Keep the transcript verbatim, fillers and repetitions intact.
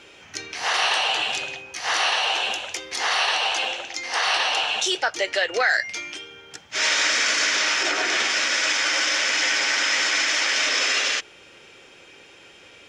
Keep up the good work.